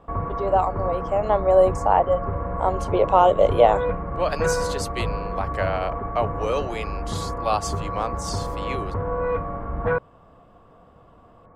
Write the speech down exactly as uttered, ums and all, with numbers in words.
We do that on the weekend. I'm really excited um, to be a part of it, yeah. Well, and this has just been like a, a whirlwind last few months for you.